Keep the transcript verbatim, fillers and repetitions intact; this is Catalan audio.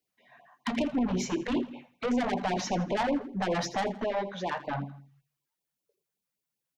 Aquest municipi és a la part central de l'estat d'Oaxaca.